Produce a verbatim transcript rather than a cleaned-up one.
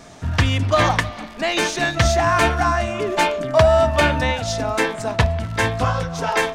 People, nation shall rise over nations. Culture.